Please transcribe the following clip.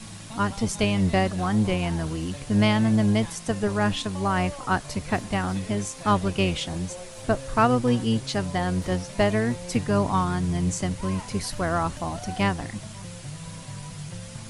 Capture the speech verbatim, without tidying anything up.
ought to stay in bed one day in the week. The man in the midst of the rush of life ought to cut down his obligations, but probably each of them does better to go on than simply to swear off altogether.